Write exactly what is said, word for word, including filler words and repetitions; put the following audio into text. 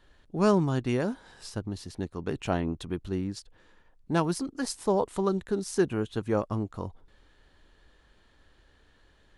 "Well, my dear," said Missus Nickleby, trying to be pleased, "now isn't this thoughtful and considerate of your uncle?"